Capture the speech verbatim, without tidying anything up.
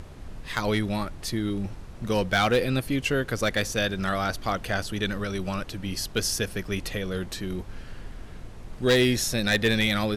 how we want to go about it in the future, because like I said in our last podcast, we didn't really want it to be specifically tailored to race and identity and all